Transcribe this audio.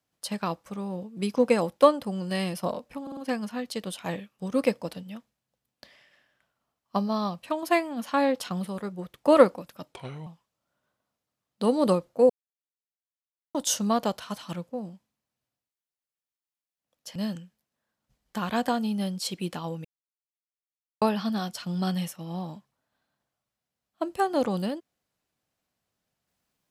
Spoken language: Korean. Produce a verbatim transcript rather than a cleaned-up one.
제가 앞으로 미국의 어떤 동네에서 평생 살지도 잘 모르겠거든요. 아마 평생 살 장소를 못 고를 것 같아요. 너무 넓고 주마다 다 다르고 쟤는 날아다니는 집이 나오면 그걸 하나 장만해서 한편으로는